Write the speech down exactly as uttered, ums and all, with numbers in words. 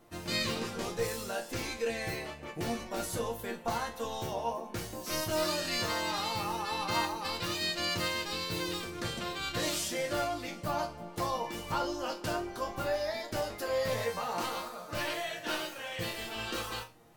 Della tigre, un passo felpato, esce dall'impatto, all'attacco preda trema.